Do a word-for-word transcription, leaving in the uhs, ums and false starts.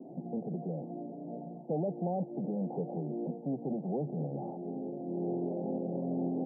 into the game. So let's launch the game quickly and see if it is working or not.